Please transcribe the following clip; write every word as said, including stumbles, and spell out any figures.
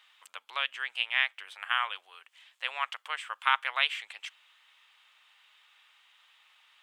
The blood-drinking actors in Hollywood. They want to push for population control.